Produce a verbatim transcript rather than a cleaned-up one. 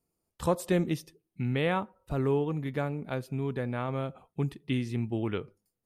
Trotzdem ist mehr verloren gegangen als nur der Name und die Symbole.